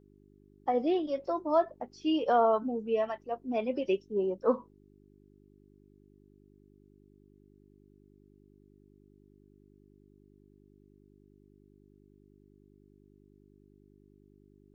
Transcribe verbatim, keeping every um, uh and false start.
अरे ये तो बहुत अच्छी मूवी है, मतलब मैंने भी देखी है ये तो।